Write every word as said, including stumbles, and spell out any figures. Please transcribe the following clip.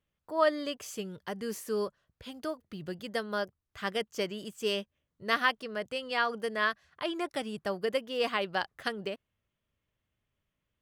Call ꯂꯤꯛꯁꯤꯡ ꯑꯗꯨꯁꯨ ꯐꯦꯡꯗꯣꯛꯄꯤꯕꯒꯤꯗꯃꯛ ꯊꯥꯒꯠꯆꯔꯤ, ꯏꯆꯦ꯫ ꯅꯍꯥꯛꯀꯤ ꯃꯇꯦꯡ ꯌꯥꯎꯗꯅ ꯑꯩꯅ ꯀꯔꯤ ꯇꯧꯒꯗꯒꯦ ꯍꯥꯏꯕ ꯈꯪꯗꯦ꯫